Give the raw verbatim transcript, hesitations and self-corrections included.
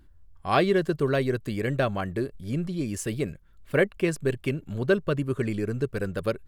ஆயிரத்து தொள்ளாயிரத்து இரண்டாம் ஆண்டு இந்திய இசையின் ஃப்ரெட் கேஸ்பெர்க்கின் முதல் பதிவுகளில் இருந்து பிறந்தவர்.